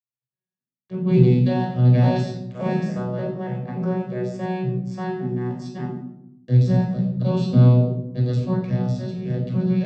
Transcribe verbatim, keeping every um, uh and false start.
We need that, I guess. Going slowly, I'm going to sing Simon That's Snow. Exactly, no snow in this forecast as we head toward the